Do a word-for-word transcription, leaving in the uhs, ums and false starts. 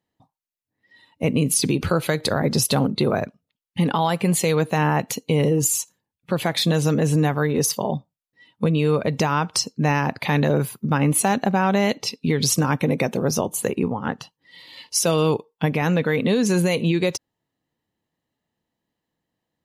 It needs to be perfect or I just don't do it. And all I can say with that is perfectionism is never useful. When you adopt that kind of mindset about it, you're just not going to get the results that you want. So again, the great news is that you get to